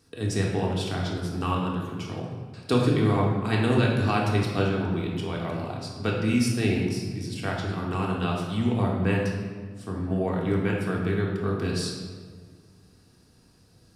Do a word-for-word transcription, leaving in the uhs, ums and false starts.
example of a distraction that's not under control. Don't get me wrong, I know that God takes pleasure when we enjoy our lives, but these things, these distractions are not enough. You are meant for more. You are meant for a bigger purpose.